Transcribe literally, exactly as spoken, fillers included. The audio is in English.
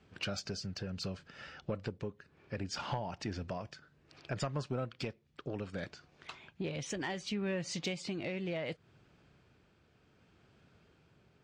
justice in terms of what the book at its heart is about. And sometimes we don't get all of that. Yes, and as you were suggesting earlier, it